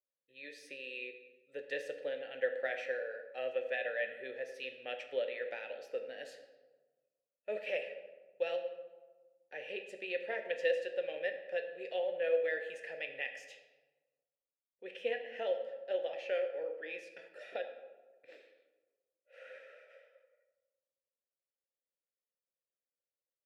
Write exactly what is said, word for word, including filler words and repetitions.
You see the discipline under pressure of a veteran who has seen much bloodier battles than this. Okay, well, I hate to be a pragmatist at the moment, but we all know where he's coming next. We can't help Elisha or Reese. Oh, God.